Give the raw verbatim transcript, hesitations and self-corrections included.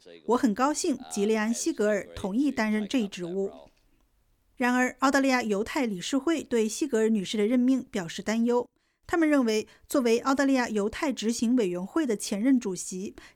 我很高兴吉利安·希格尔同意担任这一职务。然而，澳大利亚犹太理事会对希格尔女士的任命表示担忧。他们认为，作为澳大利亚犹太执行委员会的前任主席，